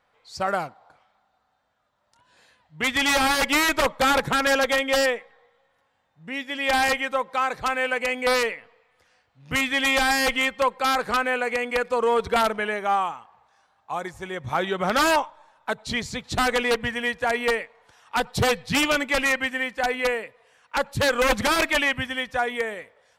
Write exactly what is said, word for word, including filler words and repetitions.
सड़क, बिजली आएगी तो कारखाने लगेंगे, बिजली आएगी तो कारखाने लगेंगे, बिजली आएगी तो कारखाने लगेंगे तो रोजगार मिलेगा। और इसलिए भाइयों बहनों, अच्छी शिक्षा के लिए बिजली चाहिए, अच्छे जीवन के लिए बिजली चाहिए, अच्छे रोजगार के लिए बिजली चाहिए।